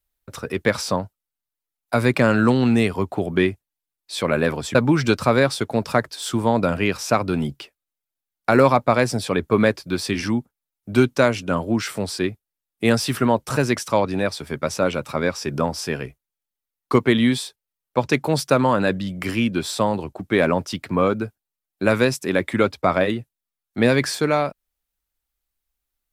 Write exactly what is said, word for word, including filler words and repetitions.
et perçant, avec un long nez recourbé sur la lèvre supérieure. Sa bouche de travers se contracte souvent d'un rire sardonique. Alors apparaissent sur les pommettes de ses joues deux taches d'un rouge foncé, et un sifflement très extraordinaire se fait passage à travers ses dents serrées. Coppelius portait constamment un habit gris de cendre coupé à l'antique mode, la veste et la culotte pareilles, mais avec cela